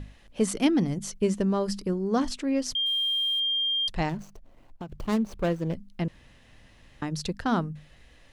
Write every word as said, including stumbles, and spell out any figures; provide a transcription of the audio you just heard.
His Eminence is the most illustrious past of times present and times to come.